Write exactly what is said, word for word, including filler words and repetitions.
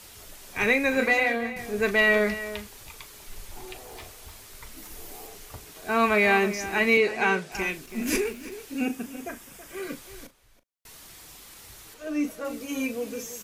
I think there's a bear. There's a bear. Oh my god. I need. I'm kidding. At least I'll be able to